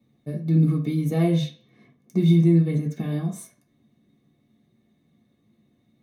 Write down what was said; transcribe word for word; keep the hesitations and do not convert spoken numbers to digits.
de nouveaux paysages, de vivre des nouvelles expériences.